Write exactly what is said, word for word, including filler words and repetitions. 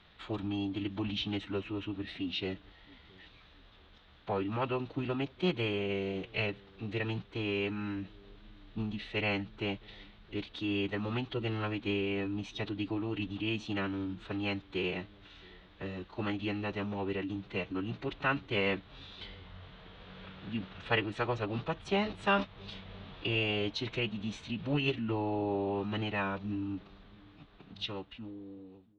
formi delle bollicine sulla sua superficie. Poi il modo in cui lo mettete è veramente mh, indifferente, perché dal momento che non avete mischiato dei colori di resina non fa niente eh, come li andate a muovere all'interno. L'importante è di fare questa cosa con pazienza e cercare di distribuirlo in maniera mh, diciamo più